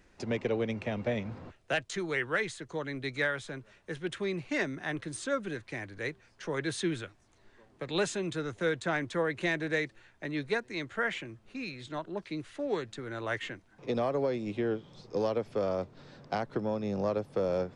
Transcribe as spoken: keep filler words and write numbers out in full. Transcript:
to make it a winning campaign. That two-way race, according to Garrison, is between him and Conservative candidate Troy D'Souza. But listen to the third-time Tory candidate, and you get the impression he's not looking forward to an election. In Ottawa, you hear a lot of uh, acrimony and a lot of uh,